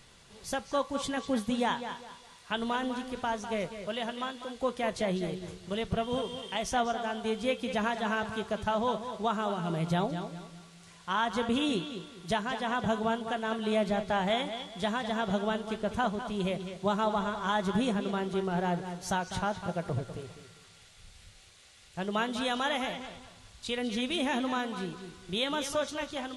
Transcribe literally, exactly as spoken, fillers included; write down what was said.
सबको कुछ न कुछ दिया। हनुमान जी के पास गए, बोले हनुमान तुमको क्या चाहिए? बोले प्रभु ऐसा वरदान दीजिए कि जहाँ जहाँ आपकी कथा हो वहाँ वहाँ मैं जाऊं। आज भी जहाँ जहाँ भगवान का नाम लिया जाता है, जहाँ जहाँ भगवान की कथा होती है, वहाँ वहाँ आज भी हनुमान जी महाराज साक्षात प्रकट होते हैं। हनुमान जी अमर है, चिरंजीवी है हनुमान जी। ये मत सोचना कि हनुमान